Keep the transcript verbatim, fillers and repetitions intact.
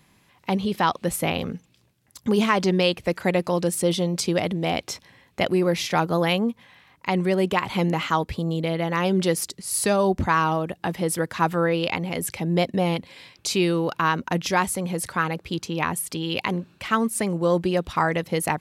And he felt the same. We had to make the critical decision to admit that we were struggling and really get him the help he needed. And I'm just so proud of his recovery and his commitment to um, addressing his chronic P T S D. And counseling will be a part of his